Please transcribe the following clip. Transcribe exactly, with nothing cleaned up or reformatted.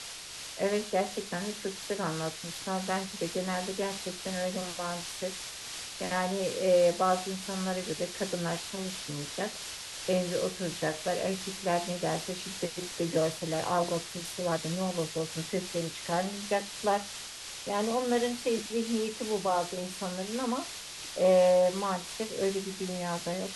Evet, gerçekten de çok güzel anlatmışlar. Belki de genelde gerçekten öyle maalesef. Yani, eee, bazı insanlara göre kadınlar çalışmayacak, evde oturacaklar. Erkekler ne derse şiddet de görseler, aldatılsalar da ne olursa olsun seslerini çıkarmayacaklar. Yani onların şey zihniyeti bu bazı insanların ama, eee, maalesef öyle bir dünyada yok.